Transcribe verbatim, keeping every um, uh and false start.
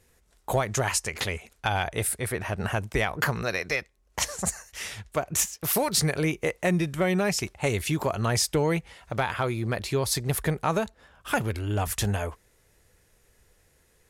quite drastically uh, if, if it hadn't had the outcome that it did. But fortunately, it ended very nicely. Hey, if you've got a nice story about how you met your significant other, I would love to know.